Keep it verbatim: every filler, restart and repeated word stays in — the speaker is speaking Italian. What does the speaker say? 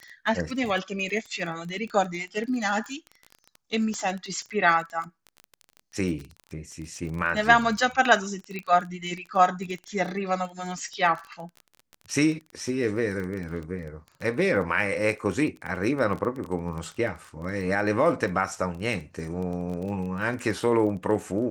Eh Alcune sì. volte mi riaffiorano dei ricordi determinati e mi sento ispirata. Sì, sì, sì, sì, Ne avevamo immagino. già parlato, se ti ricordi, dei ricordi che ti arrivano come uno schiaffo. Sì, sì, è vero, è vero, è vero. È vero, ma è, è così, arrivano proprio come uno schiaffo, eh, e alle volte basta un niente, un- un- anche solo un profumo,